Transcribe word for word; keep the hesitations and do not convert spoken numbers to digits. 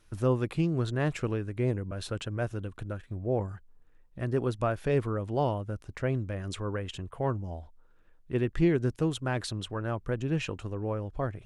Though the king was naturally the gainer by such a method of conducting war, and it was by favor of law that the train bands were raised in Cornwall, it appeared that those maxims were now prejudicial to the royal party.